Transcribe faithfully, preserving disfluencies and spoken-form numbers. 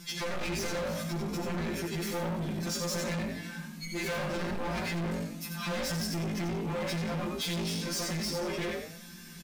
Short exam two hundred fifty-four meters per second. Without the required high sensitivity, we can change the settings over here.